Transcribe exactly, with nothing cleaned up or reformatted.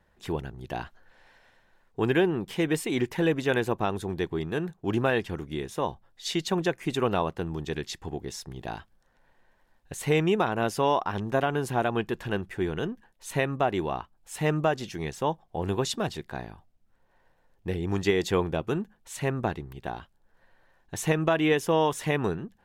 기원합니다. 오늘은 케이비에스 일 텔레비전에서 방송되고 있는 우리말 겨루기에서 시청자 퀴즈로 나왔던 문제를 짚어보겠습니다. 샘이 많아서 안다라는 사람을 뜻하는 표현은 샘바리와 샘바지 중에서 어느 것이 맞을까요? 네, 이 문제의 정답은 샘바리입니다. 샘바리에서 샘은